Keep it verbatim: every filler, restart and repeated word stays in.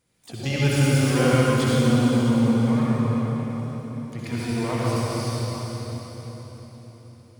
To be with him forever, to know him, because he loves us.